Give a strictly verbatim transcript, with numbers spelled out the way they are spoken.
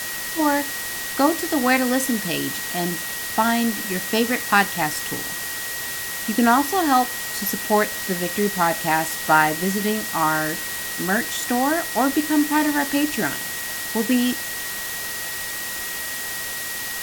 Or go to the Where to Listen page and find your favorite podcast tool. You can also help to support the Victory Podcast by visiting our merch store or become part of our Patreon. We'll be